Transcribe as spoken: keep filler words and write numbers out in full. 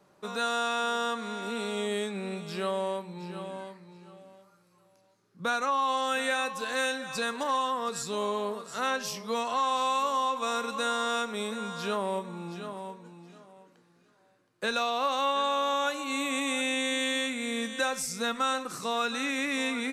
اینجا برایت التماس و اشک آوردم اینجا الهی دست من خالی